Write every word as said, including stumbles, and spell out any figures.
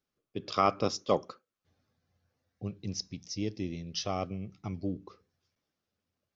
Betrat das Dock und inspizierte den Schaden am Bug.